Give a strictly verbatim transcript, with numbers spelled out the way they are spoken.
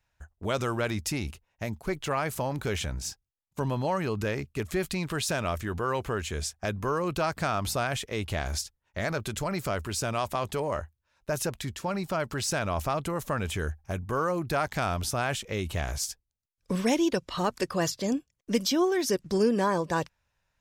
weather-ready teak, and quick-dry foam cushions. For Memorial Day, get fifteen percent off your Burrow purchase at burrow.com slash ACAST and up to twenty-five percent off outdoor. That's up to twenty-five percent off outdoor furniture at burrow.com slash ACAST. Ready to pop the question? The jewelers at Blue Nile dot com